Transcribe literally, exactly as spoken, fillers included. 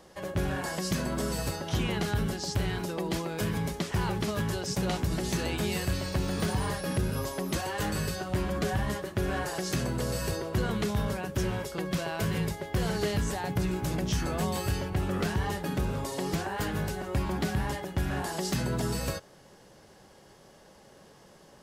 Can't understand a word, half of the stuff I'm saying. Radical, radical, radical. The more I talk about it, the less I do control. Radical, radical, radical.